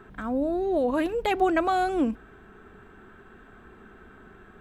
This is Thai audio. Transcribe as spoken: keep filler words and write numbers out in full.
เอาเฮ้ยได้บุญนะมึง